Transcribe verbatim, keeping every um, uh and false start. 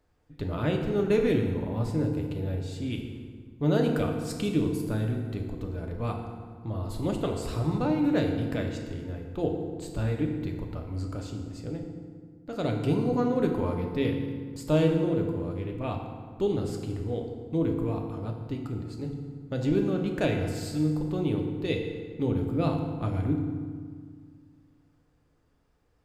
っていうのは相手のレベルにも合わせなきゃいけないし、まあ、何かスキルを伝えるっていうことであれば、まあ、その人のさんばいぐらい理解していないと伝えるっていうことは難しいんですよね。だから言語化能力を上げて伝える能力を上げれば、どんなスキルも能力は上がっていくんですね。まあ、自分の理解が進むことによって能力が上がる